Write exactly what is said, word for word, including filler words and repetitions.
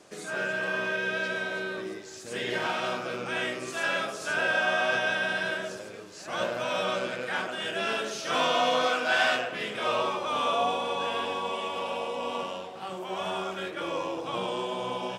See how the mainsail sails, up for the captain ashore, let me go home. I wanna go home.